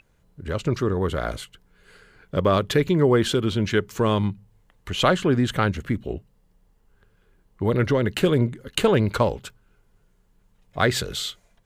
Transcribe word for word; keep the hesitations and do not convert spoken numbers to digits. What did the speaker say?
Justin Trudeau was asked about taking away citizenship from precisely these kinds of people who want to join a killing, a killing cult, ISIS,